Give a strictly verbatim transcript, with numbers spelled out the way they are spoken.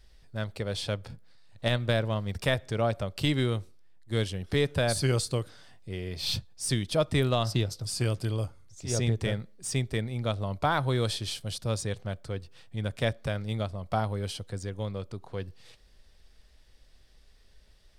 nem kevesebb ember van, mint kettő rajtam kívül. Görzsöny Péter. Sziasztok. És Szűcs Attila. Sziasztok. Szia Attila. Szia, szintén, szintén ingatlan páholyos, és most azért, mert hogy mind a ketten ingatlan páholyosok, ezért gondoltuk, hogy